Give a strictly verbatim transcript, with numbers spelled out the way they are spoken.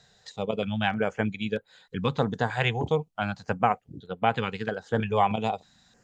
فبدأوا إن هم يعملوا أفلام جديدة، البطل بتاع هاري بوتر أنا تتبّعته، وتتبّعت بعد كده الأفلام اللي هو عملها